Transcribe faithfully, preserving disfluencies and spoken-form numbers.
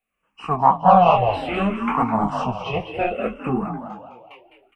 Sono qua la nació com el subjecte actual.